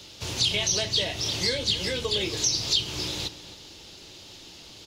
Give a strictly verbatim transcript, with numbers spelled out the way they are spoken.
Can't let that. You're, you're the leader.